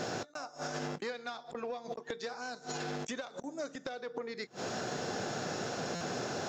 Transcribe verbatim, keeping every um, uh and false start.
Nak, dia nak peluang pekerjaan. Tidak guna kita ada pendidikan.